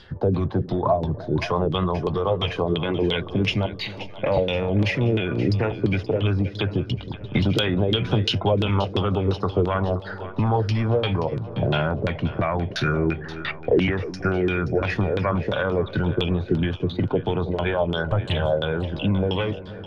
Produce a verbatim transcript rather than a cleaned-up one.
tego typu aut, czy one będą wodorowe, czy one będą elektryczne, e, musimy zdać sobie sprawę z ich specyfiki. I tutaj najlepszym przykładem masowego zastosowania możliwego e, takich aut e, jest e, właśnie Evan P L, o którym pewnie sobie jeszcze tylko porozmawiamy tak, e, z innej